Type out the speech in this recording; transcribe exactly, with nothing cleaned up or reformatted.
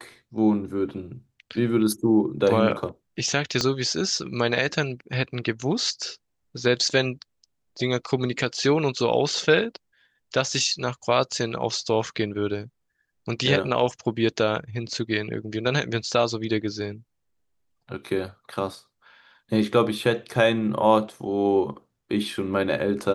wohnen würden, wie würdest du dahin Boah, kommen? ich sag dir so, wie es ist. Meine Eltern hätten gewusst, selbst wenn Dinge Kommunikation und so ausfällt, dass ich nach Kroatien aufs Dorf gehen würde. Und die hätten Ja, auch probiert, da hinzugehen irgendwie. Und dann hätten wir uns da so wieder gesehen. okay, krass. Nee, ich glaube, ich hätte keinen Ort, wo ich und meine Eltern